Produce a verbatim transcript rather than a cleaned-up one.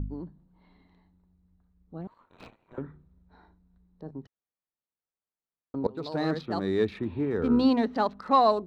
What? Doesn't. Well, just answer me. Is she here? Demean herself, Crow.